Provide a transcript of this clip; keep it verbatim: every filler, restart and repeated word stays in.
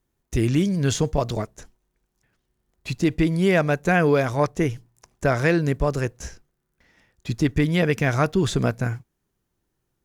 Tes lignes ne sont pas droites. Tu t'es peigné un matin ou un raté. Ta rêle n'est pas droite. Tu t'es peigné avec un râteau ce matin.